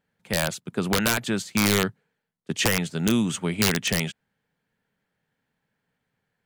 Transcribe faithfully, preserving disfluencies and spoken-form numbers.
cast, because we're not just here to change the news. We're here to change